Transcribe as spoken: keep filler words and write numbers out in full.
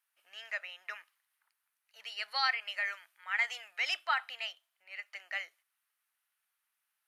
நீங்க வேண்டும். இது எவ்வாறு நிகழும்? மனதின் வெளிப்பாட்டினை நிறுத்துங்கள்.